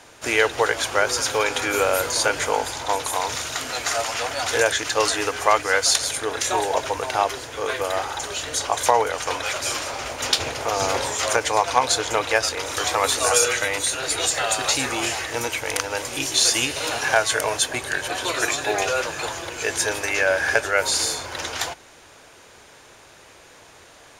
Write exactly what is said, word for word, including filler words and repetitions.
The Airport Express is going to uh, central Hong Kong. It actually tells you the progress. It's really cool up on the top of uh, how far we are from uh, central Hong Kong, so there's no guessing. First time I've seen that on the train. It's a T V in the train, and then each seat has their own speakers, which is pretty cool. It's in the uh, headrests.